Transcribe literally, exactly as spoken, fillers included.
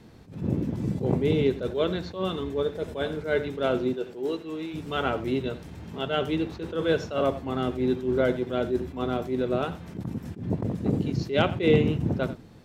Cometa, agora não é só não, agora está quase no Jardim Brasília todo e Maravilha. Maravilha, para você atravessar lá para Maravilha, do Jardim Brasília para Maravilha lá, tem que ser a pé, hein? Tá